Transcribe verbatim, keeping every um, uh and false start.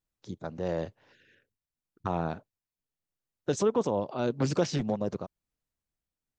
聞いたんで、はい。でそれこそ、あ、難しい問題とか